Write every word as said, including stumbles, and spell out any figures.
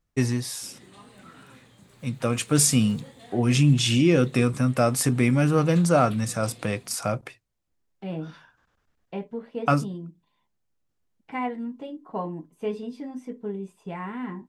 vezes. Então, tipo assim, hoje em dia eu tenho tentado ser bem mais organizado nesse aspecto, sabe? É, é porque As- assim, cara, não tem como. Se a gente não se policiar,